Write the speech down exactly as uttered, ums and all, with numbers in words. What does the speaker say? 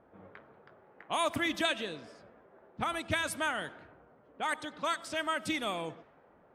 All three judges, Tommy Kaczmarek, Doctor Clark Sammartino,